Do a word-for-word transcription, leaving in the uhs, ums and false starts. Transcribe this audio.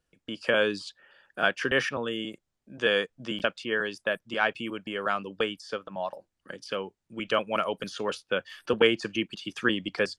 because uh, traditionally the the concept here is that the I P would be around the weights of the model, right? So we don't want to open source the the weights of G P T three because